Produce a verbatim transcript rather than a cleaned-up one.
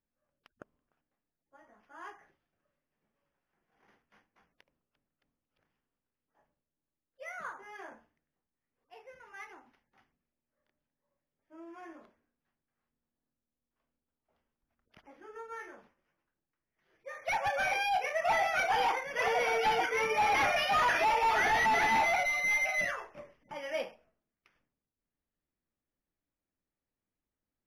What the fuck? ¡Yo! No. Es un humano. Es un humano. Es un humano. ¡Ya se muere! ¡Ya se muere! ¡El bebé!